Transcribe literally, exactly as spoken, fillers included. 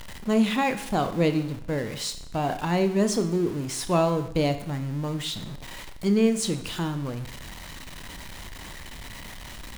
My heart felt ready to burst, but I resolutely swallowed back my emotion and answered calmly,